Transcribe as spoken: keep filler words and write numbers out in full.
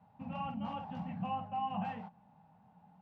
नाच सिखाता है।